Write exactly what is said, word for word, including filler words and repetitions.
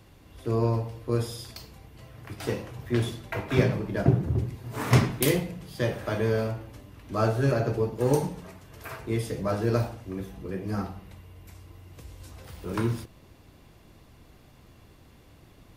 So first check fuse okey atau tidak. Okey, set pada buzzer ataupun ohm. Okey, set buzzer lah, boleh, boleh dengar. Sorry.